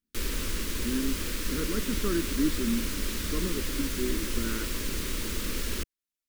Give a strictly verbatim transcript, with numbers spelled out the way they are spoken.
And, and I'd like to start introducing some of the people that